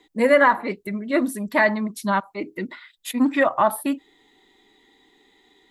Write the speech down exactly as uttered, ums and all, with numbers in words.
Neden affettim biliyor musun? Kendim için affettim. Çünkü affet